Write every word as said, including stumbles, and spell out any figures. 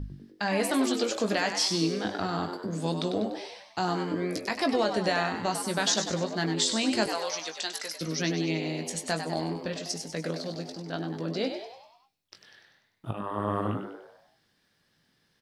Ja sa možno trošku vrátim uh, k úvodu. Um, aká bola teda vlastne vaša prvotná myšlienka založiť občianske združenie Cesta von? Prečo ste sa tak rozhodli v tom danom bode? Uh,